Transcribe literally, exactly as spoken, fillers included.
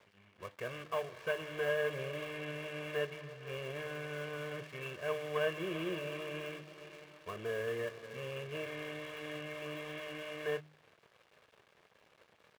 وكم أرسلنا من نبي في الأولين وما يأتيهم